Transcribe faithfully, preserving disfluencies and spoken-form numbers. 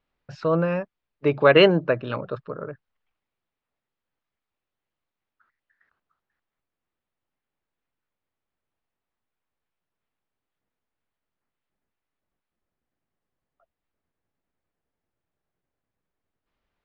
zona de cuarenta kilómetros por hora.